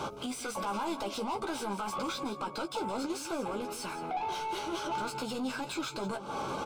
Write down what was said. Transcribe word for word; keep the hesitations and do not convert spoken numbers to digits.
и создаваю таким образом воздушные потоки возле своего лица. Просто я не хочу, чтобы